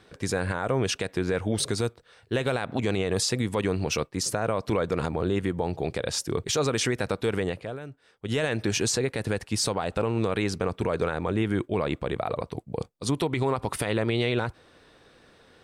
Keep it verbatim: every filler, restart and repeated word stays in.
tizenhárom és kétezer-húsz között legalább ugyanilyen összegű vagyont mosott tisztára a tulajdonában lévő bankon keresztül. És azzal is vétett a törvények ellen, hogy jelentős összegeket vett ki szabálytalanul a részben a tulajdonában lévő olajipari vállalatokból. Az utóbbi hónapok fejleményei lát